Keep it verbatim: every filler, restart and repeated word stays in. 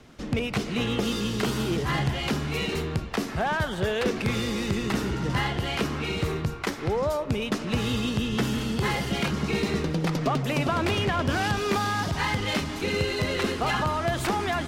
Me please, Herregud, oh mitt liv, vad blev av mina drömmar? Vad var det som jag